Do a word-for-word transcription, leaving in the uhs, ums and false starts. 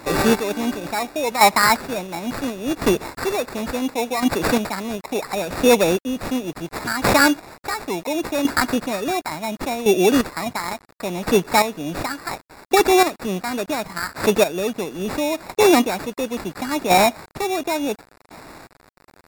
其昨天警消获报发现，男性遗体是被全身脱光，只剩下内裤，还有些微淤青以及擦伤。家属供称，他积欠了六百万债务无力偿还，可能是遭人杀害。不过呢，警方的调查是个留有遗书，店员表示对不起家人，初步调阅。